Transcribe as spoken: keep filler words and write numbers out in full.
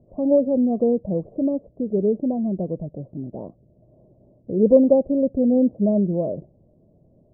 상호 협력을 더욱 심화시키기를 희망한다고 밝혔습니다. 일본과 필리핀은 지난 유월